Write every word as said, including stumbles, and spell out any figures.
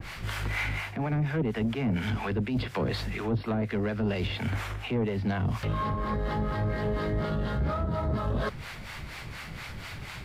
And when I heard it again with the Beach Boys, it was like a revelation. Here it is now.